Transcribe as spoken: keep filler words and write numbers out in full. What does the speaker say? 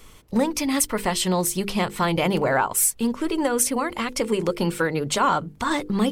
LinkedIn has professionals you can't find anywhere else, including those who aren't actively looking for a new job, but might